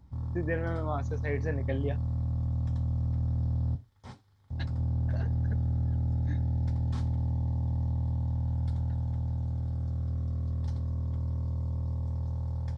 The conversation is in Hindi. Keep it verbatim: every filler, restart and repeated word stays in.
इतनी देर में मैं वहां से साइड से निकल लिया।